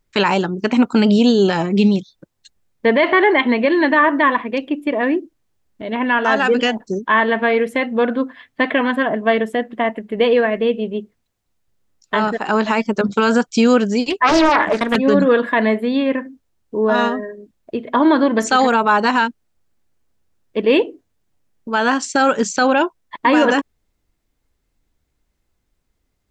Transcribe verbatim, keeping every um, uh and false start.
في العالم. بجد احنا كنا جيل جميل. ده ده فعلا احنا جيلنا ده عدى على حاجات كتير قوي. يعني احنا على اه لا عدينا بجد. على فيروسات برضو. فاكرة مثلا الفيروسات بتاعت ابتدائي واعدادي دي؟ اه عارفة؟ في اول حاجه كانت انفلونزا الطيور دي، ايوه، خربت الطيور الدنيا. والخنازير و اه إيه- هما دول بس كان. ثوره بعدها، الايه؟ وبعدها الثوره الثوره ايوه. وبعدها